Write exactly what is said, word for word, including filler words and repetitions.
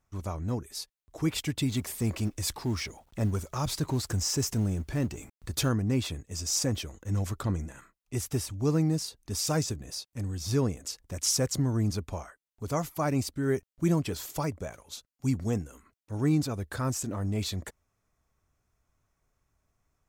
without notice. Quick strategic thinking is crucial, and with obstacles consistently impending, determination is essential in overcoming them. It's this willingness, decisiveness, and resilience that sets Marines apart. With our fighting spirit, we don't just fight battles, we win them. Marines are the constant our nation